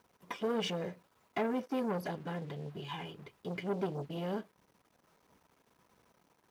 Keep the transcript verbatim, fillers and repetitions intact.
closure, everything was abandoned behind, including beer,